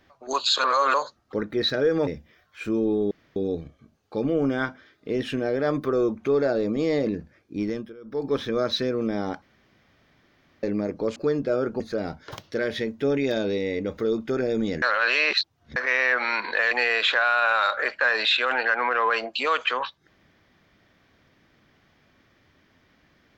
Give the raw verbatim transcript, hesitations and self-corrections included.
Porque sabemos que su comuna es una gran productora de miel y dentro de poco se va a hacer una del Mercosur. Cuenta a ver cómo esa trayectoria de los productores de miel. Es, eh, eh, ya esta edición es la número veintiocho.